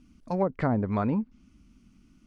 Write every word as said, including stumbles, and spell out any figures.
What kind of money?